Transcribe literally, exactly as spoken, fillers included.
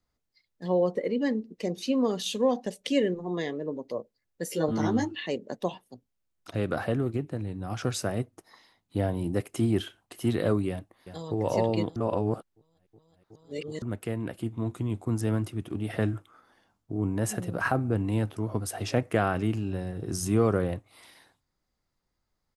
هو تقريبا كان في مشروع تفكير ان هم يعملوا مطار، بس لو اتعمل امم هيبقى تحفة. هيبقى حلو جدا، لان عشر ساعات يعني ده كتير كتير قوي يعني. اه هو كتير اه جدا. لو اول مكان اكيد ممكن يكون زي ما انتي بتقولي حلو، والناس هتبقى مم. حابة ان هي تروحه، بس هيشجع عليه ال- الزيارة يعني.